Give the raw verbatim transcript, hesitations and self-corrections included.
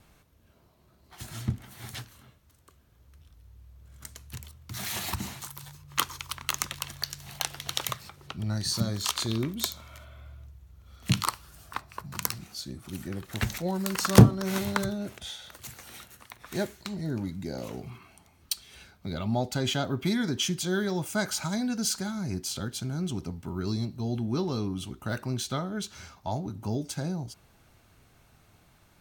Nice sized tubes. Let's see if we get a performance on it. Yep, here we go. We got a multi-shot repeater that shoots aerial effects high into the sky. It starts and ends with a brilliant gold willows with crackling stars, all with gold tails.